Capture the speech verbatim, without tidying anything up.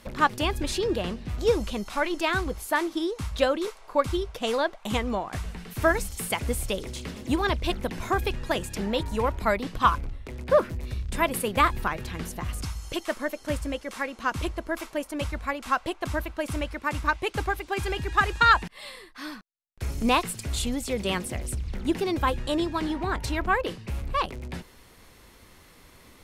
Pop Dance Machine Game, you can party down with Sunhee, Jody, Corky, Caleb, and more. First, set the stage. You want to pick the perfect place to make your party pop. Whew, try to say that five times fast. Pick the perfect place to make your party pop. Pick the perfect place to make your party pop. Pick the perfect place to make your party pop. Pick the perfect place to make your party pop. Next, choose your dancers. You can invite anyone you want to your party. Hey,